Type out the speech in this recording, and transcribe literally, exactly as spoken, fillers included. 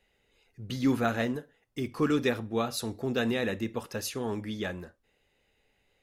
Billaud Varenne et Collot d'Herbois sont condamnés à la déportation en Guyane.